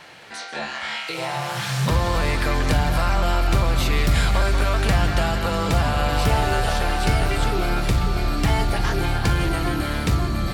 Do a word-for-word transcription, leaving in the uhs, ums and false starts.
Ой, колдовала в ночи, ой, проклята была.